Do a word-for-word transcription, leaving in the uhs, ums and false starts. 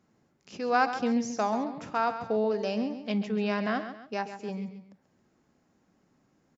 Kua Kim Song, Chua Po Leng, and Juliana Yasin.